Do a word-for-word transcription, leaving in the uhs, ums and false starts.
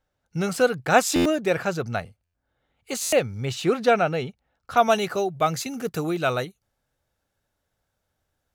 नोंसोर गासिबो देरखाजोबनाय! एसे मेच्युर जानानै खामानिखौ बांसिन गोथौवै लालाय!